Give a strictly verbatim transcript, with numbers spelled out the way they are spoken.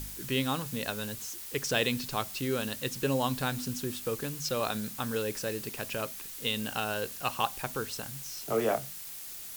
being on with me, Evan. It's exciting to talk to you, and it's been a long time since we've spoken, so I'm I'm really excited to catch up in a, a hot pepper sense. Oh, yeah.